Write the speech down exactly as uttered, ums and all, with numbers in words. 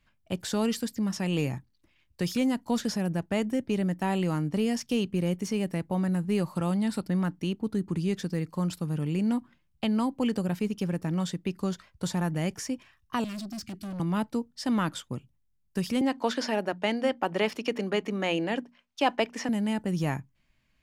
εξόριστο στη Μασσαλία. Το χίλια εννιακόσια σαράντα πέντε πήρε μετάλλιο Ανδρείας και υπηρέτησε για τα επόμενα δύο χρόνια στο τμήμα τύπου του Υπουργείου Εξωτερικών στο Βερολίνο, ενώ πολιτογραφήθηκε Βρετανός υπήκος το σαράντα έξι, αλλάζοντας και το όνομά του σε Maxwell. Το χίλια εννιακόσια σαράντα πέντε παντρεύτηκε την Μπέτι Μέιναρντ και απέκτησαν εννέα παιδιά.